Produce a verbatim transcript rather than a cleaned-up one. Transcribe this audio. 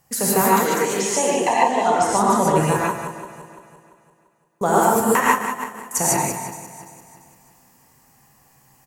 Swiss Factory is safe and responsible manufacturing. Love, tag.